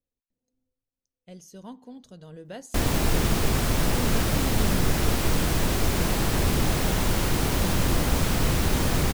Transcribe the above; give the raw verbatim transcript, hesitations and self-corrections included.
Elle se rencontre dans le bassin